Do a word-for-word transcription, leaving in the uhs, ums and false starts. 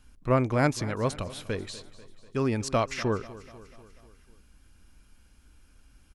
But on glancing at Rostov's face, Ilyin stopped short.